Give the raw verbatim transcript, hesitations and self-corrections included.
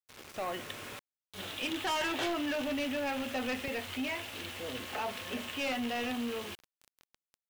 Salt. इन सारों को हम लोगों ने जो है वो तवे पे रख दिया। अब इसके अंदर हम लोग